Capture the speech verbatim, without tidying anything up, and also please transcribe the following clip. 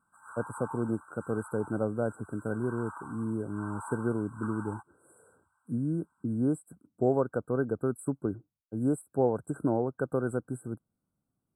Это сотрудник, который стоит на раздаче, контролирует и э, сервирует блюда. И есть повар, который готовит супы. Есть повар-технолог, который записывает